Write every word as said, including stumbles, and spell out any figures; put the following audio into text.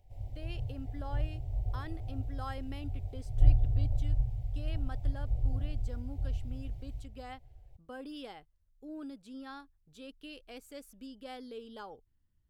ते imply unemployment district बिच्च केह् मतलब पूरे जम्मू कश्मीर बिच्च गै बड़ी ऐ हून जि'यां जेकेऐस्सऐस्सबी गै लेई लैओ